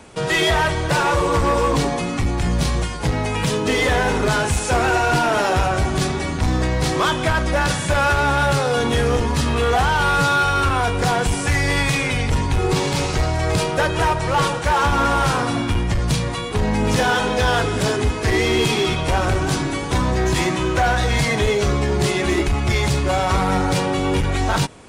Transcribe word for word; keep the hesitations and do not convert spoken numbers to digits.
Dia tahu, dia rasa, maka tersenyumlah kasih. Tetap langkah, jangan hentikan, cinta ini milik kita.